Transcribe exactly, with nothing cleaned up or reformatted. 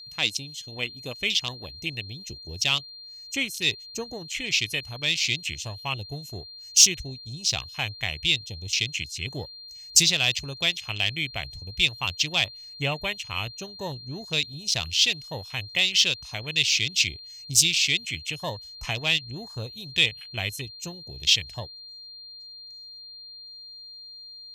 它已经成为一个非常稳定的民主国家。这次中共确实在台湾选举上花了功夫，试图影响和改变整个选举结果。接下来除了观察蓝绿版图的变化之外，也要观察中共如何影响渗透和干涉台湾的选举，以及选举之后台湾如何应对来自中国的渗透。